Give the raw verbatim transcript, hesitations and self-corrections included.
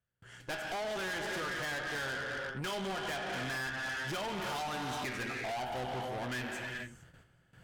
That's all there is to her character. No more depth than that. Joan Collins gives an awful performance.